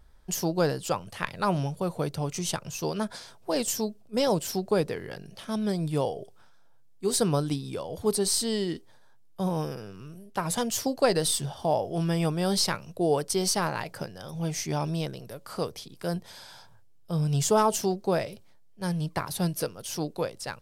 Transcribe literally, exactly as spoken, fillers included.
出柜的状态，那我们会回头去想说，那未出没有出柜的人，他们有有什么理由，或者是嗯，打算出柜的时候，我们有没有想过接下来可能会需要面临的课题，跟嗯，你说要出柜，那你打算怎么出柜？这样